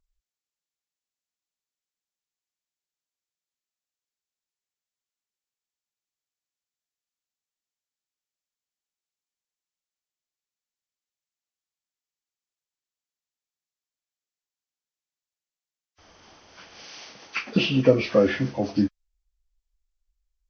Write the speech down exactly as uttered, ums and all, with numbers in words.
This is a demonstration of the